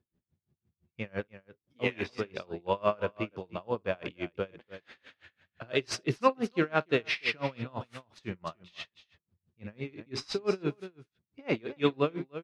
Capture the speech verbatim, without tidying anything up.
you know, you know, obviously a lot of people know about you, but uh, it's it's not like you're out there showing off too much. You know, you, you're sort of, yeah, you're, you're low